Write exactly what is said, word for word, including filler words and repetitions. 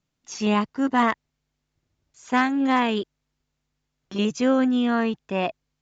役場、さんがい、議場において、